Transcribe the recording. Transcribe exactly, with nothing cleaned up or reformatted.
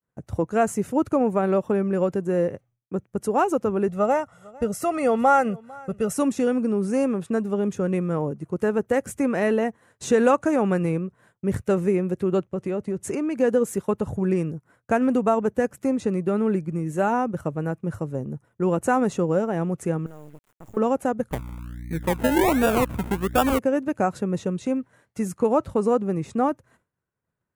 חוקרי הספרות כמובן לא יכולים לראות את זה בצורה הזאת, אבל לדבריה, פרסום יומן ופרסום שירים גנוזים הם שני דברים שונים מאוד. היא כותבת טקסטים אלה שלא כיומנים, מכתבים ותעודות פרטיות יוצאים מגדר שיחות החולין. כאן מדובר בטקסטים שנידונו לגניזה בכוונת מכוון. לו רצה המשורר היה מוציאם לאור. אך הוא לא רצה בכך. מקופלו אומרת, חשיבותם העיקרית בכך שמשמשים תזכורות חוזרות ונשנות